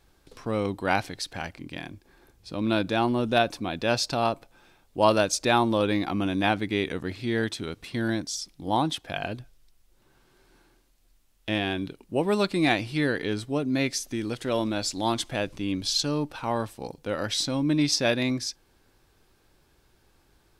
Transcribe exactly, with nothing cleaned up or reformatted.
Pro graphics pack again. So I'm going to download that to my desktop. While that's downloading, I'm going to navigate over here to Appearance Launchpad. And what we're looking at here is what makes the Lifter L M S Launchpad theme so powerful. There are so many settings.